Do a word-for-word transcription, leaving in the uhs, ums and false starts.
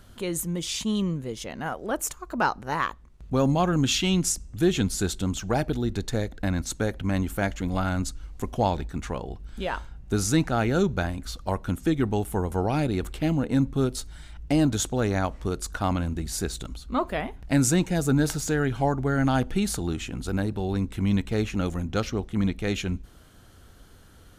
is machine vision. Uh, let's talk about that. Well, modern machine vision systems rapidly detect and inspect manufacturing lines for quality control. Yeah. The Zynq I O banks are configurable for a variety of camera inputs and display outputs common in these systems. Okay. And Zynq has the necessary hardware and I P solutions enabling communication over industrial communication